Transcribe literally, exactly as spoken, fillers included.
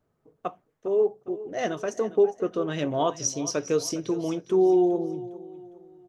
há pouco, é, não faz tão pouco que eu tô no remoto, assim, só que eu sinto muito,